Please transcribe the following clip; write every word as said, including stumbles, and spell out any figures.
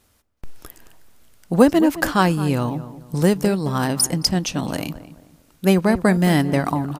Women of Kayil live their lives intentionally. They reprimand their own